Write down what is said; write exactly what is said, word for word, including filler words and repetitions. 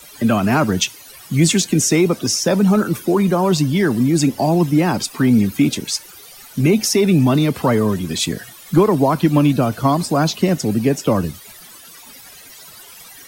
And on average, users can save up to seven hundred forty dollars a year when using all of the app's premium features. Make saving money a priority this year. Go to rocketmoney.com slash cancel to get started.